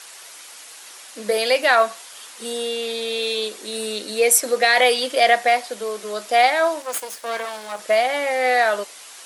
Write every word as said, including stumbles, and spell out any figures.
Bem legal. E, e, e esse lugar aí era perto do, do hotel? Vocês foram a pé?